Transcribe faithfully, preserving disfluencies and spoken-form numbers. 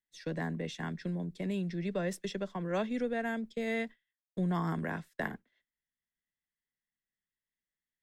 شدن بشم، چون ممکنه اینجوری باعث بشه بخوام راهی رو برم که اونا هم رفتن.